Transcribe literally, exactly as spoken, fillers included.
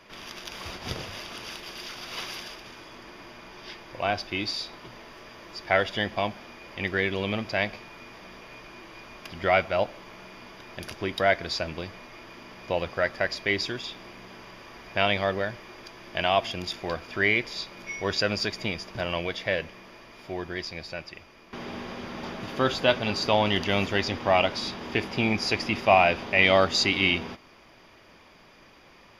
The last piece is power steering pump, integrated aluminum tank, the drive belt, and complete bracket assembly with all the correct hex spacers, mounting hardware, and options for three eighths or seven sixteenths depending on which head Ford Racing has sent to you. The first step in installing your Jones Racing products, fifteen sixty-five A R C E,